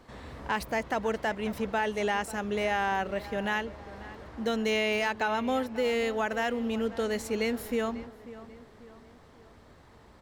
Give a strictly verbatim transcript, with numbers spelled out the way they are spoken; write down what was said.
hasta esta puerta principal de la Asamblea Regional, donde acabamos de guardar un minuto de silencio